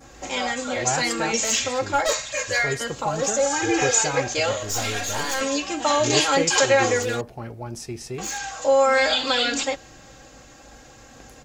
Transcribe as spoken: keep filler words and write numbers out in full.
And I'm here to sign my eventual card. These are the Father's Day one. They're super cute. Um, you can follow me on Twitter under zero point one C C or my website.